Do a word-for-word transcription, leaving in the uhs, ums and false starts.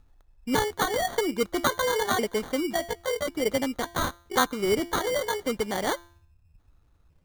నా కనీసం గుర్తుపట్టాలన్న వాళ్ళ కోసం వెతకంటూ తిరగడం తప్ప నాకు వేరే పనులు అనుకుంటున్నారా?